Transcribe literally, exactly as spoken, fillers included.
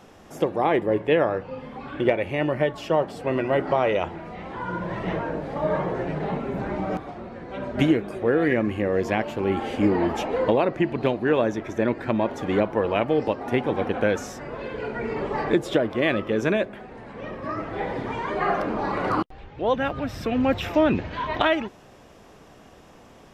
It's the ride right there. You got a hammerhead shark swimming right by you. The aquarium here is actually huge. A lot of people don't realize it because they don't come up to the upper level, but take a look at this. It's gigantic, isn't it? Well, that was so much fun. I